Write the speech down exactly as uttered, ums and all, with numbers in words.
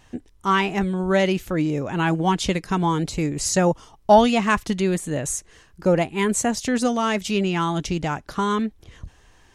I am ready for you and I want you to come on too. So all you have to do is this. Go to ancestors alive genealogy dot com.